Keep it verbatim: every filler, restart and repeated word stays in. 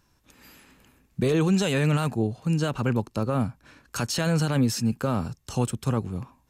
매일 혼자 여행을 하고 혼자 밥을 먹다가 같이 하는 사람이 있으니까 더 좋더라고요.